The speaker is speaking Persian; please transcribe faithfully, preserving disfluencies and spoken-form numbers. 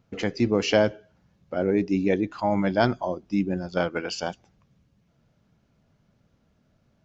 نزاکتی باشد برای دیگری کاملا عادی به نظر برسد.